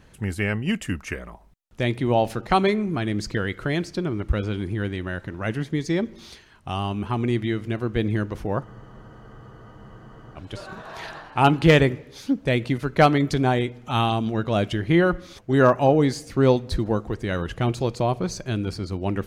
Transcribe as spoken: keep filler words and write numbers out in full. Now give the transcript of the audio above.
Museum YouTube channel. Thank you all for coming. My name is Gary Cranston. I'm the president here of the American Writers Museum. Um, how many of you have never been here before? I'm just, I'm kidding. Thank you for coming tonight. Um, we're glad you're here. We are always thrilled to work with the Irish Consulate's office, and this is a wonderful